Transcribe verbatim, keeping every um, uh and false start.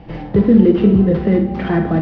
This is literally the third tripod